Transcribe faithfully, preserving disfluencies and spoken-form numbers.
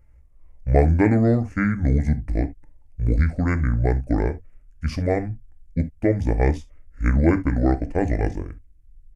মাংগালোৰৰ সেই নৌযুদ্ধত মহীশূৰে নিৰ্মাণ কৰা কিছুমান উত্তম জাহাজ হেৰুৱাই পেলোৱাৰ কথা জনা যায়।